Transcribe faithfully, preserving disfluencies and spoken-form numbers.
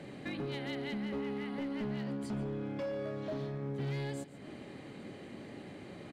yet.